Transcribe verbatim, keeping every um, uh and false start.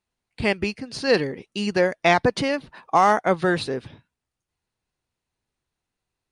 can be considered either appetitive or aversive.